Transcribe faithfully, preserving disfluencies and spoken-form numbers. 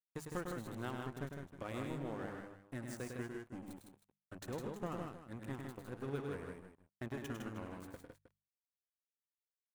His person was now protected by immemorial and sacred rules, until the tribe and council had deliberated and determined on his fate.